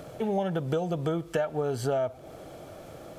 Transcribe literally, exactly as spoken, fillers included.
We wanted to build a boot that was uh,